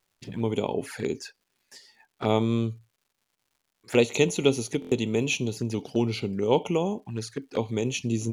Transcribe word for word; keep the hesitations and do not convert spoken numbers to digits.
immer wieder auffällt. Ähm, vielleicht kennst du das, es gibt ja die Menschen, das sind so chronische Nörgler und es gibt auch Menschen, die sind